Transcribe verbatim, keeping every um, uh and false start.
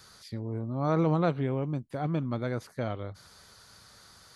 Sì, quello- no, allora, là, veramente, a me il Madagascar.